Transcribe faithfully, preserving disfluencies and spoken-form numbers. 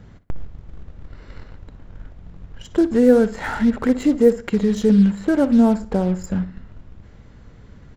что делать, не включи детский режим но все равно остался